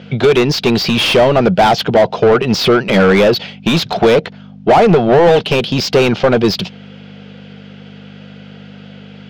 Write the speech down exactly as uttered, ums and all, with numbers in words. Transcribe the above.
good instincts he's shown on the basketball court in certain areas. He's quick. Why in the world can't he stay in front of his defense?